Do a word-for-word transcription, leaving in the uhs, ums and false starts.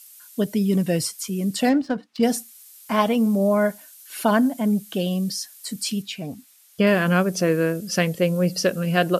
with the university in terms of just adding more fun and games to teaching. Yeah, and I would say the same thing. We've certainly had